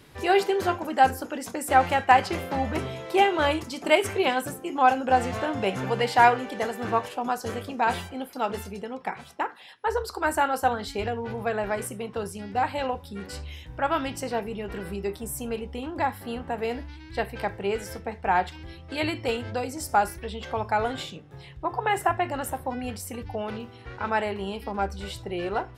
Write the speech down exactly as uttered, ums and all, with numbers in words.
E hoje temos uma convidada super especial, que é a Tati Fulber, que é mãe de três crianças e mora no Brasil também. Eu vou deixar o link delas no bloco de informações aqui embaixo e no final desse vídeo no card, tá? Mas vamos começar a nossa lancheira. Lulu vai levar esse bentozinho da Hello Kitty. Provavelmente vocês já viram em outro vídeo, aqui em cima ele tem um garfinho, tá vendo? Já fica preso, super prático. E ele tem dois espaços pra gente colocar lanchinho. Vou começar pegando essa forminha de silicone amarelinha em formato de estrela.